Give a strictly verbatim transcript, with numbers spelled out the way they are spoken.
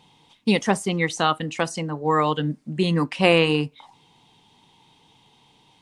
you know, trusting yourself and trusting the world and being okay